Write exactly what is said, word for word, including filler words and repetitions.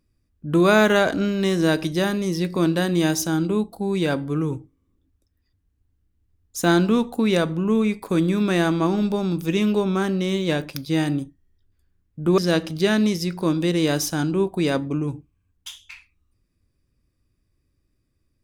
Duara nne za kijani ziko ndani ya sanduku ya blue. Sanduku ya blue iko nyuma ya maumbo mviringo manne ya kijani. Duara za kijani ziko mbele ya sanduku ya blue.